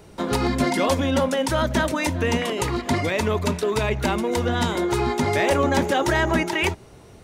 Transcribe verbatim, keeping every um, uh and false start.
Yo vi los Mendoza fuiste, bueno con tu gaita muda, pero una sabré muy triste.